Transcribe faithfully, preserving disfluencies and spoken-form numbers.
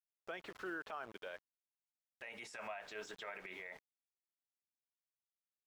Thank you for your time today. Thank you so much. It was a joy to be here.